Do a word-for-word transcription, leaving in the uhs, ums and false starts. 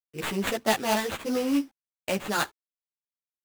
Do you think that that matters to me? It's not